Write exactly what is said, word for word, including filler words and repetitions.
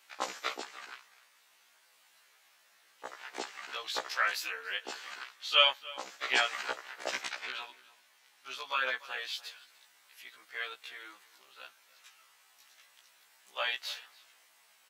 No surprise there, right? So, again, there's a, there's a light I placed. If you compare the two, what was that? Light